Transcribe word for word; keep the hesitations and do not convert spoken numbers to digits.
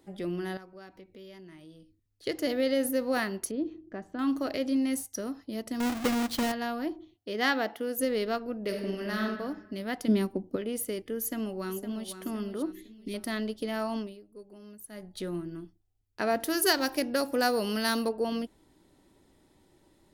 omulala gwa Pepeya naye. Kiteeberezebwa nti Kasonko Ernesto yatemudde mukyala we era abatuuze be bagudde ku mulambo ne batemya ku poliisi etuuse mu bwangu mu kitundu n'etandikirawo omuyiggo gw'omusajja ono. Abatuuze abakedde okulaba omulambo gw'omu